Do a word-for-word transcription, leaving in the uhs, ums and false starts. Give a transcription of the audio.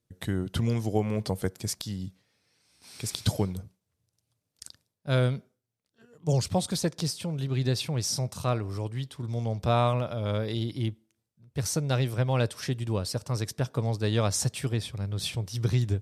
que tout le monde vous remonte en fait? Qu'est-ce qui, qu'est-ce qui trône? euh, Bon, je pense que cette question de l'hybridation est centrale aujourd'hui. Tout le monde en parle euh, et, et personne n'arrive vraiment à la toucher du doigt. Certains experts commencent d'ailleurs à saturer sur la notion d'hybride